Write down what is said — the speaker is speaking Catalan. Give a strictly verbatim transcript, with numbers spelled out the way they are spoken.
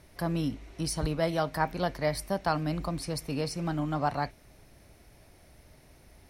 camí, i se li veia el cap i la cresta talment com si estiguéssim en una barraca.